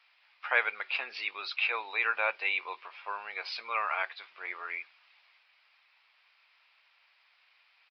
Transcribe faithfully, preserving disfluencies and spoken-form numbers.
Private Mackenzie was killed later that day while performing a similar act of bravery.